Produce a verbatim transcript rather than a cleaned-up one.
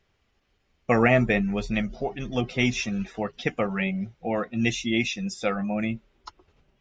Barrambin was an important location for Kippa Ring or initiation ceremony.